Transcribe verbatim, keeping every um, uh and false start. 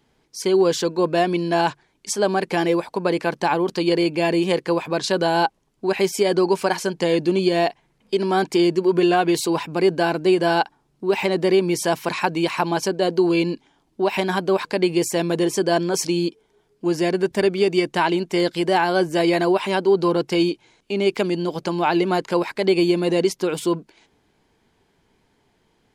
si uu hesho goob aamin ah isla markaana ay wax ku bari karta carruurta yar ee gaaray heerka waxbarashada. waxay si aad ugu faraxsan tahay duniya in maanta ay dib u bilaabayso waxbaridda ardayda, waxayna dareemaysaa farxad iyo xamaasad aad u weyn, waxayna hadda wax ka dhigaysaa madrasada An-Nasri. wasaaradda tarbiyadda iyo tacliinta ee qidaaca Gaza ayaana waxay hadda u dooratay inay ka mid noqoto mucallimaadka wax ka dhigaya madaarista cusub